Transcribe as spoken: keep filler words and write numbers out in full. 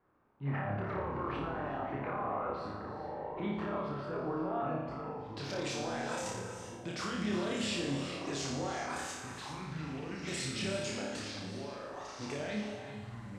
You have to throw verse nine out because he tells us that we're not to face wrath. The tribulation is wrath. It's judgment. Okay?